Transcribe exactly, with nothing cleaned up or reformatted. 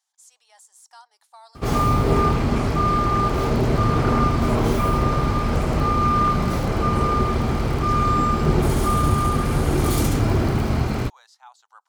CBS's Scott MacFarlane. House of Representatives.